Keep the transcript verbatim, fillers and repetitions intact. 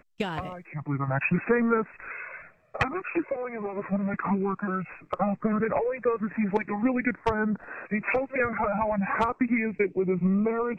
Got it. I can't believe I'm actually saying this. I'm actually falling in love with one of my coworkers. Oh, God, and all he does is he's like a really good friend. And he tells me how, how unhappy he is with his marriage